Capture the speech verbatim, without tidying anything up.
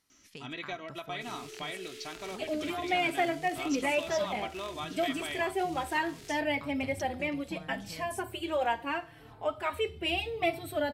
America रोडला పైన ఫైళ్లు చంకలో video में ऐसा लगता है मिराकल है जो जिस तरह से वो मसाज कर रहे थे मेरे सर में मुझे अच्छा सा फील हो रहा था और काफी पेन महसूस हो रहा था।